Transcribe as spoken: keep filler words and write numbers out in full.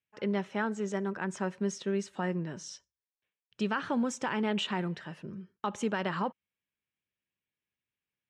in der Fernsehsendung Unsolved Mysteries Folgendes. Die Wache musste eine Entscheidung treffen, ob sie bei der Haupt